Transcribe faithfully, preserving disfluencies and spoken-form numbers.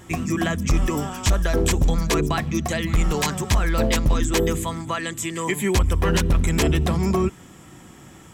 You like judo, so that to homeboy bad you tell you know. And to all of them boys with the from Valentino. If you want a brother talking in the tumble,